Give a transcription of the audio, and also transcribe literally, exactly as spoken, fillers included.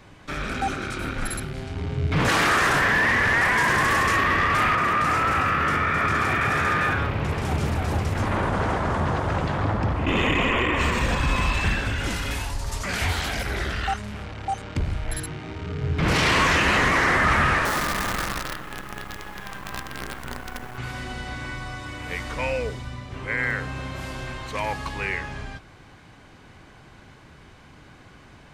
There. It's all clear.